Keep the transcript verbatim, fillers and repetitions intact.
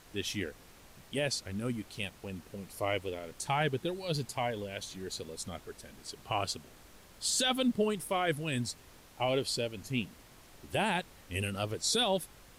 this year. Yes, I know you can't win point five without a tie, but there was a tie last year, so let's not pretend it's impossible. seven point five wins out of seventeen. That, in and of itself,